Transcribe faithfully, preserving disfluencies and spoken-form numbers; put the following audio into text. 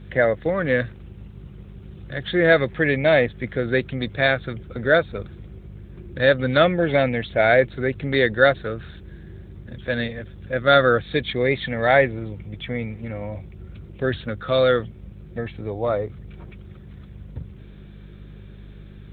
California actually have a pretty nice, because they can be passive aggressive. They have the numbers on their side, so they can be aggressive. If any, if, if ever a situation arises between, you know, a person of color versus a white,